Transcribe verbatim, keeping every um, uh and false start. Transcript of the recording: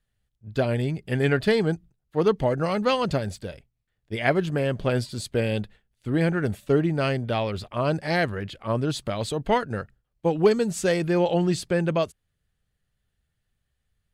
dining, and entertainment for their partner on Valentine's Day. The average man plans to spend three hundred thirty-nine dollars on average on their spouse or partner, but women say they will only spend about